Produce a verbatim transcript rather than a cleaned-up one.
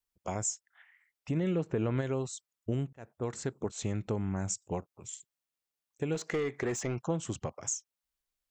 paz, tienen los telómeros un catorce por ciento más cortos que los que crecen con sus papás.